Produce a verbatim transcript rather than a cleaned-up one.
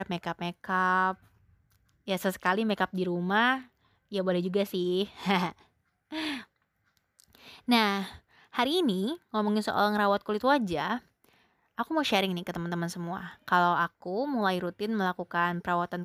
makeup-makeup. Ya sesekali makeup di rumah, ya boleh juga sih. Nah, hari ini ngomongin soal ngerawat kulit wajah, aku mau sharing nih ke teman-teman semua. Kalau aku mulai rutin melakukan perawatan